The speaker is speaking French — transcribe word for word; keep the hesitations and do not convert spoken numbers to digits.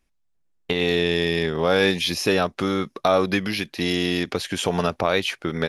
Et ouais, j'essaye un peu. Ah, au début, j'étais. Parce que sur mon appareil, tu peux mettre